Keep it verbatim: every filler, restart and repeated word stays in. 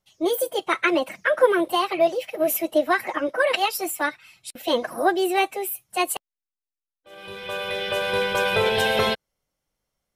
N'hésitez pas à mettre en commentaire le livre que vous souhaitez voir en coloriage ce soir. Je vous fais un gros bisou à tous. Ciao, ciao.